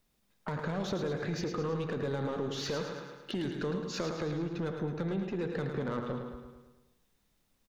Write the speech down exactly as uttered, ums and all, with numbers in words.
A causa della crisi economica della Marussia, Kilton salta gli ultimi appuntamenti del campionato.